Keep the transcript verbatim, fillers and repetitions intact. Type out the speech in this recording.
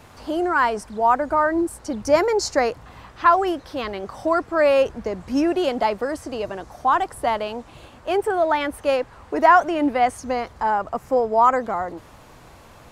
containerized water gardens to demonstrate how we can incorporate the beauty and diversity of an aquatic setting into the landscape without the investment of a full water garden.